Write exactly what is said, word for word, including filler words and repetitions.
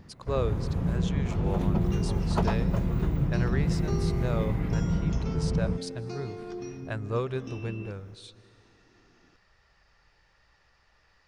It's closed, as usual on Christmas Day, and a recent snow had heaped the steps and roof and loaded the windows.